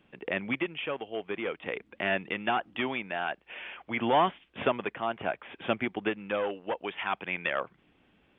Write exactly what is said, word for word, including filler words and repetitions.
And we didn't show the whole videotape. And in not doing that, we lost some of the context. Some people didn't know what was happening there.